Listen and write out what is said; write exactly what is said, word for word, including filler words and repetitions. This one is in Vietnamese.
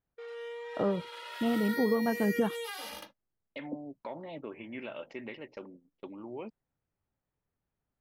Ừ, nghe đến củ luông bao giờ chưa? Em có nghe rồi, hình như là ở trên đấy là trồng trồng lúa.